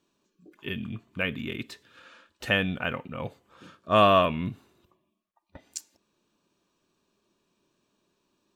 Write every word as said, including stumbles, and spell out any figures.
in ninety-eight. ten, I don't know. Um,